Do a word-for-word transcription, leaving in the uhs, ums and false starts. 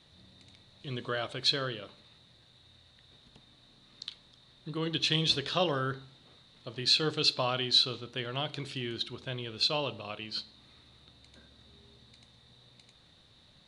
in the graphics area. I'm going to change the color of these surface bodies so that they are not confused with any of the solid bodies.